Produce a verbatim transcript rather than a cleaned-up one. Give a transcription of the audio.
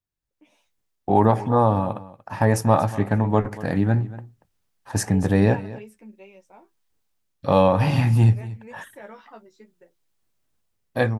ورحنا حاجة اسمها أفريكانو بارك تقريبا في لسه ده اسكندرية. طريق اسكندرية صح؟ اه يعني. نفسي اروحها بشدة.